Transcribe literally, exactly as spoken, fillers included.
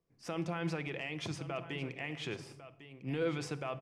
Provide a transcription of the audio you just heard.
Sometimes I get anxious about being anxious, nervous about